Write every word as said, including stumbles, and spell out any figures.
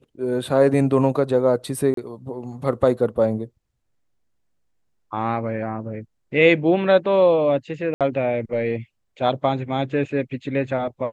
अ, शायद इन दोनों का जगह अच्छी से अ, भरपाई कर पाएंगे। हाँ भाई, हाँ भाई। ये बुमराह तो अच्छे से डालता है भाई। चार पांच मैच से पिछले चार